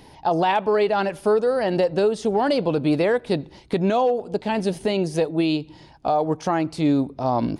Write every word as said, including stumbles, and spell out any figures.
elaborate on it further, and that those who weren't able to be there could, could know the kinds of things that we uh, were trying to um,